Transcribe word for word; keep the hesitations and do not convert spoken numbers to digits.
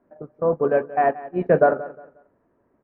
to throw bullets at each other.